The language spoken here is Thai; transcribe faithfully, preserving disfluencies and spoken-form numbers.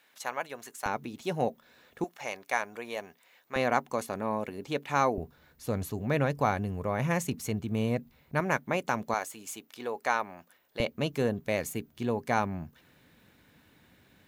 ชั้นมัธยมศึกษาปีที่หกทุกแผนการเรียนไม่รับกศนหรือเทียบเท่าส่วนสูงไม่น้อยกว่าหนึ่งร้อยห้าสิบเซนติเมตรน้ำหนักไม่ต่ำกว่าสี่สิบกิโลกรัมและไม่เกินแปดสิบกิโลกรัม